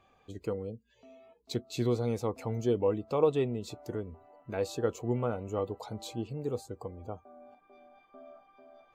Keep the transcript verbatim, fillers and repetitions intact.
일 경우엔 즉 지도상에서 경주에 멀리 떨어져 있는 일식들은 날씨가 조금만 안 좋아도 관측이 힘들었을 겁니다.